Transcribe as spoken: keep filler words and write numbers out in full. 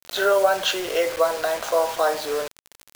zero one three eight one nine four five zero.